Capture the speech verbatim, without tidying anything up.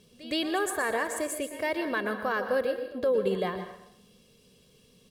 ଦିନ ସାରା ସେ ଶିକାରୀମାନଙ୍କ ଆଗରେ ଦୌଡ଼ିଲା।